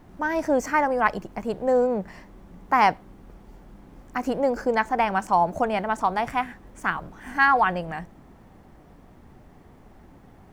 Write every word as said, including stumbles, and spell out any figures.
ไม่คือใช่เรามีเวลาอีกอาทิตย์นึงแต่อาทิตย์หนึ่งคือนักแสดงมาซ้อมคนนี้มาซ้อมได้แค่สามห้าวันเองนะ